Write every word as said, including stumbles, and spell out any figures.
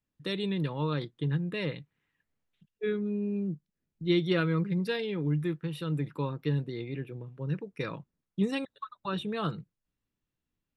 때리는 영화가 있긴 한데 지금 얘기하면 굉장히 올드 패션드일 것 같긴 한데 얘기를 좀 한번 해 볼게요. 인생 영화라고 하시면